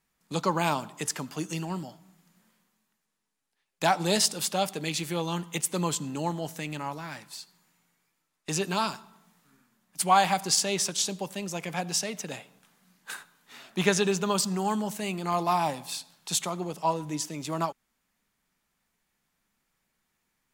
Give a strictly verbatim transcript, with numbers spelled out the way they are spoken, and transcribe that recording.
Look around. It's completely normal. That list of stuff that makes you feel alone, it's the most normal thing in our lives. Is it not? That's why I have to say such simple things like I've had to say today. Because it is the most normal thing in our lives to struggle with all of these things. You are not